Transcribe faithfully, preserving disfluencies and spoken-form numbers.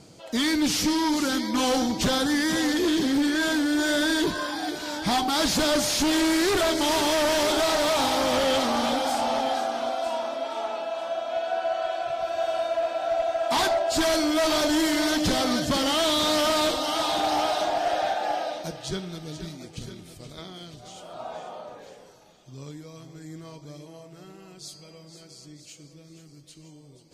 این شور نوکری همش از شیر مادرست. عجل ولیک الفرج، عجل ولیک الفرج. خدایا همه اینا بهانه است برای نزدیک شدن به تو.